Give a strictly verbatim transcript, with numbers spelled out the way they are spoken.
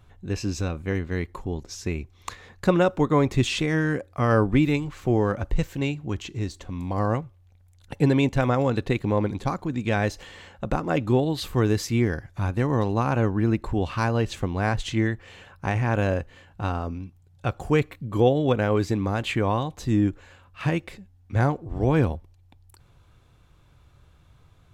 This is uh, very, very cool to see. Coming up, we're going to share our reading for Epiphany, which is tomorrow. In the meantime, I wanted to take a moment and talk with you guys about my goals for this year. Uh, there were a lot of really cool highlights from last year. I had a um, a quick goal when I was in Montreal to hike Mount Royal.